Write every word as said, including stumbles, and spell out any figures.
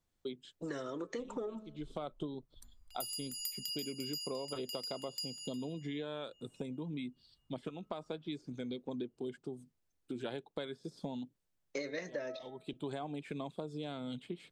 noite. Não, não tem como. E de fato, assim, tipo, período de prova, aí tu acaba assim, ficando um dia sem dormir. Mas tu não passa disso, entendeu? Quando depois tu, tu já recupera esse sono. É verdade. É algo que tu realmente não fazia antes.